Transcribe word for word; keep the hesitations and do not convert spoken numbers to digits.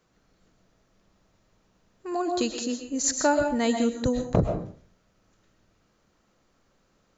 мультики искать на ютуб